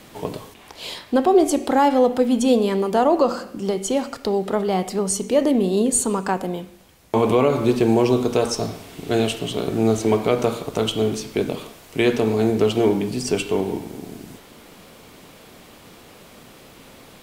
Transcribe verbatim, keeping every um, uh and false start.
Напомните правила поведения на дорогах для тех, кто управляет велосипедами и самокатами. Во дворах детям можно кататься, конечно же, на самокатах, а также на велосипедах. При этом они должны убедиться, что